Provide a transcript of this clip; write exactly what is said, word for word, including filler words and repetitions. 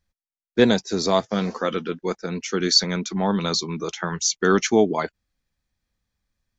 Bennett is often credited with introducing into Mormonism the term "spiritual wife".